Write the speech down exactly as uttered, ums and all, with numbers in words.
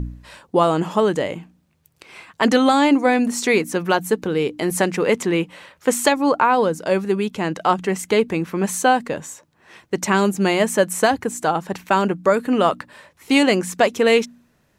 while on holiday. And a lion roamed the streets of Vladsipoli in central Italy for several hours over the weekend after escaping from a circus. The town's mayor said circus staff had found a broken lock, fueling speculation